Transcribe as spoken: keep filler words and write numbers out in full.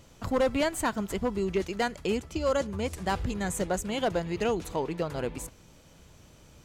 ხურებიან სახელმწიფო ბიუჯეტიდან ერთიორად მეტ დაფინანსებას მიიღებენ, ვიდრე უცხოური დონორების.